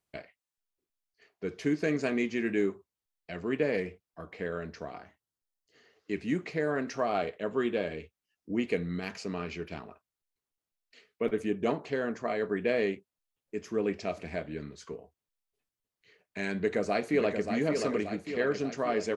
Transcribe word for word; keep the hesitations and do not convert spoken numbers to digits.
Okay. The two things I need you to do every day are care and try. If you care and try every day, we can maximize your talent. But if you don't care and try every day, it's really tough to have you in the school. And because I feel because like if you have somebody who cares and tries every